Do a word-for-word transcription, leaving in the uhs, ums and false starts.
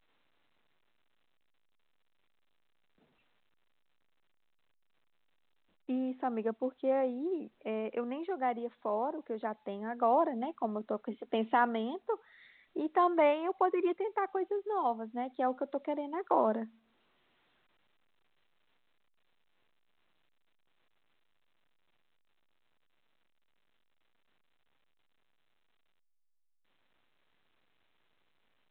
Isso, amiga, porque aí é, eu nem jogaria fora o que eu já tenho agora, né? Como eu tô com esse pensamento, e também eu poderia tentar coisas novas, né? Que é o que eu tô querendo agora.